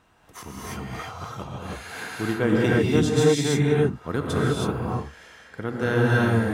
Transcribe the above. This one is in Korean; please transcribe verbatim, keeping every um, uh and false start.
분명해. 우리가 이게 이겨지기는 어렵지 않았어. 그런데